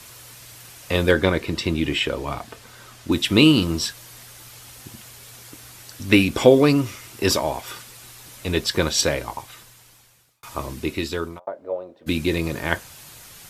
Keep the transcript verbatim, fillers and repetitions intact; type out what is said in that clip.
and they're going to continue to show up, which means the polling is off, and it's going to stay off um, because they're not going to be getting an act